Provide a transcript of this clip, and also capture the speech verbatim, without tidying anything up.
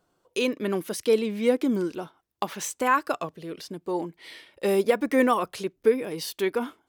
ind med nogle forskellige virkemidler og forstærker oplevelsen af bogen. Jeg begynder at klippe bøger i stykker,